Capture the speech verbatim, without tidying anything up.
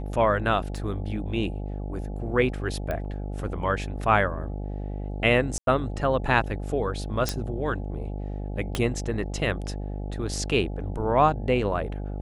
far enough to imbue me with great respect for the Martian firearm, and some telepathic force must have warned me against an attempt to escape in broad daylight